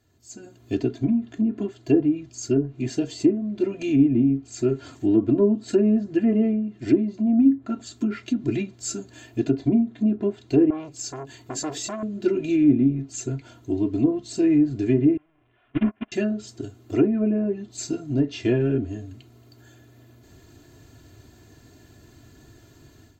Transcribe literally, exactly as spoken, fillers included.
Этот миг не повторится, и совсем другие лица улыбнутся из дверей жизни миг, как вспышки блица. Этот миг не повторится, и совсем другие лица улыбнутся из дверей. Часто проявляются ночами.